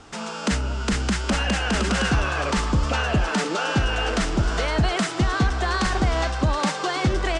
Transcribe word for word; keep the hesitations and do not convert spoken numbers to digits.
Para amar, para amar. Debes tratar de poco entre